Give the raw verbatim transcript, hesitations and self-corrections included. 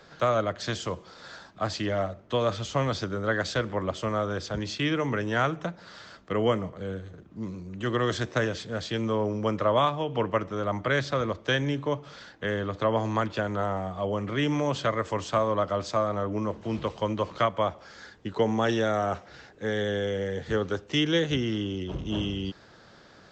El acceso hacia toda esa zona se tendrá que hacer por la zona de San Isidro, en Breña Alta, pero bueno, eh, yo creo que se está haciendo un buen trabajo por parte de la empresa, de los técnicos, eh, los trabajos marchan a, a buen ritmo, se ha reforzado la calzada en algunos puntos con dos capas y con mallas eh, geotextiles y... y